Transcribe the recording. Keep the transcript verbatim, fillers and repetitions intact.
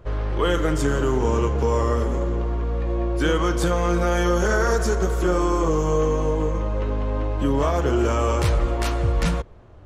We can tear the wall apart. Table tones, now your head to the floor. You are the love.